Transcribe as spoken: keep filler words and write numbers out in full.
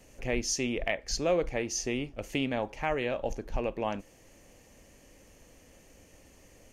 K C X lowercase c, a female carrier of the colorblind.